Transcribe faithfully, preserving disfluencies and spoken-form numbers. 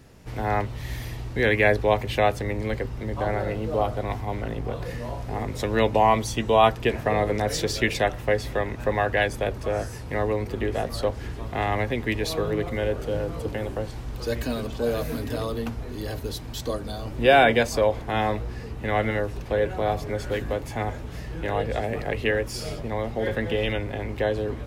Um, we got a guys blocking shots. I mean, look at McDonough. I mean, he blocked I don't know how many, but um, some real bombs he blocked, get in front of, and that's just huge sacrifice from, from our guys that uh, you know are willing to do that. So um, I think we just were really committed to, to paying the price. Is that kind of the playoff mentality? You have to start now? Yeah, I guess so. Um, you know, I've never played playoffs in this league, but uh, you know, I, I, I hear it's you know a whole different game, and, and guys are